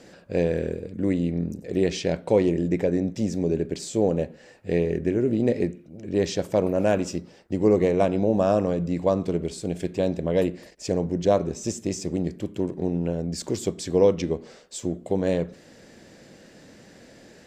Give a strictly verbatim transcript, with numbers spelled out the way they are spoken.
Eh, lui riesce a cogliere il decadentismo delle persone, eh, delle rovine, e riesce a fare un'analisi di quello che è l'animo umano e di quanto le persone effettivamente magari siano bugiarde a se stesse, quindi è tutto un discorso psicologico su come